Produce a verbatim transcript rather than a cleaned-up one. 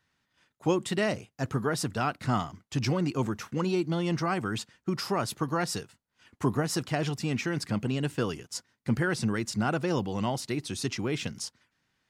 Quote today at Progressive dot com to join the over twenty-eight million drivers who trust Progressive. Progressive Casualty Insurance Company and Affiliates. Comparison rates not available in all states or situations.